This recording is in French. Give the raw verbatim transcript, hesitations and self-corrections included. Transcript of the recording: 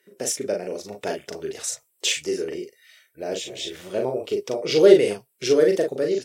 parce que bah, malheureusement, pas eu le temps de lire ça. Je suis désolé. Là, j'ai vraiment manqué de temps. J'aurais aimé, hein. J'aurais aimé t'accompagner.